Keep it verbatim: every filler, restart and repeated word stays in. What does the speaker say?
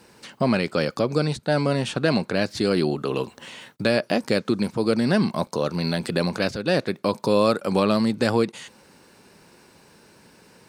Amerikaiak Afganisztánban, és a demokrácia jó dolog. De el kell tudni fogadni, nem akar mindenki demokrácia, lehet, hogy akar valamit, de hogy